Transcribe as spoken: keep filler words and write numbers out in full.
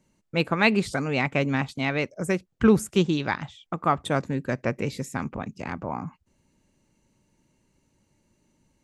még ha meg is tanulják egymás nyelvét, az egy plusz kihívás a kapcsolat működtetése szempontjából.